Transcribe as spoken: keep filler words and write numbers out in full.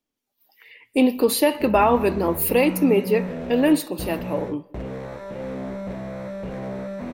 Yn it Konsertgebou wurdt no freedtemiddei in lunsjkonsert holden.